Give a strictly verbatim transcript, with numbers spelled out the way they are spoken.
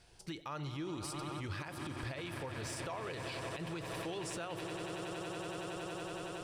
unused. You have to pay for the storage and with full self